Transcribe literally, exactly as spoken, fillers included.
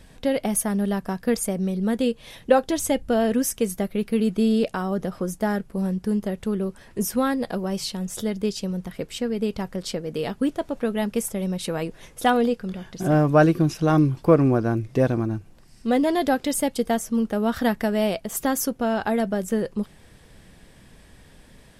ډاکټر احسان الله کاکړ صاحب میلمه دی. ډاکټر صاحب روس کې زده کړې کړې دي او د خوزدار پوهنتون تر ټولو ځوان وایس چانسلر دی چې منتخب شوی دی، ټاکل شوی دی. هغه ته په پروګرام کې ستړي مشوایو. السلام علیکم ډاکټر صاحب. وعلیکم السلام. کورم ودان ډیر مننه. مننه ډاکټر صاحب چې تاسو موږ ته وخت راکوي. تاسو په اړه به